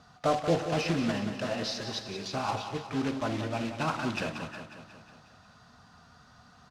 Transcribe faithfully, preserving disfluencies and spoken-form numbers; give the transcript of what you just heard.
può facilmente essere estesa a strutture quali le varietà algebriche.